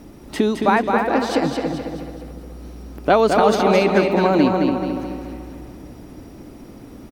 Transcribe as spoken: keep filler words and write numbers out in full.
to by profession. That was how she made her money.